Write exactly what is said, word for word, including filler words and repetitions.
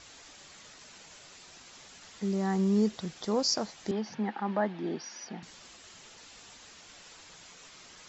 леонид утесов песня об одессе.